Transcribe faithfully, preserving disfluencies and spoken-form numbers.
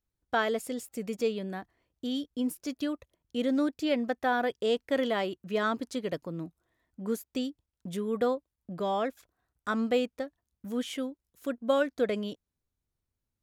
പാലസിൽ സ്ഥിതിചെയ്യുന്ന ഈ ഇൻസ്റ്റിറ്റ്യൂട്ട് ഇരുന്നൂറ്റിഎൺപത്താറ് ഏക്കറിലായി വ്യാപിച്ചുകിടക്കുന്നു, ഗുസ്തി, ജൂഡോ, ഗോൾഫ്, അമ്പെയ്ത്ത്, വുഷു, ഫുട്ബോൾ തുടങ്ങി